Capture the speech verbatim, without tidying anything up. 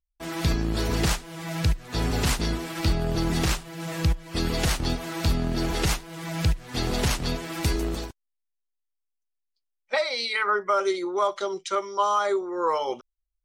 Hey everybody, welcome to my world.